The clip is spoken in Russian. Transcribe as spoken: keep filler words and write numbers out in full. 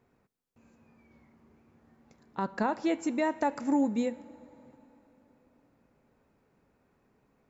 А как я тебя так вруби?